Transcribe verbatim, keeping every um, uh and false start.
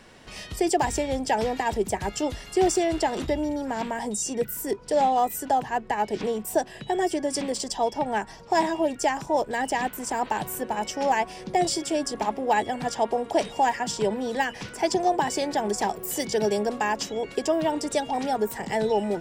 所以就把仙人掌用大腿夹住，结果仙人掌一堆密密麻麻很细的刺就牢牢刺到他的大腿内侧，让他觉得真的是超痛啊。后来他回家后拿夹子想要把刺拔出来，但是却一直拔不完，让他超崩溃。后来他使用蜜蜡才成功把仙人掌的小刺整个连根拔除，也终于让这件荒谬的惨案落幕。